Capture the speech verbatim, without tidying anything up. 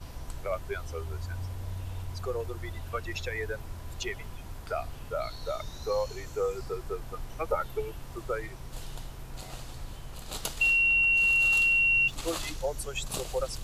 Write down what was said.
Przelatująca zwycięstwo. Skoro odrobili dwadzieścia jeden w dziewięć. Tak, tak, tak. To, to, to, to, to, no tak, to tutaj... Chodzi o coś, co po raz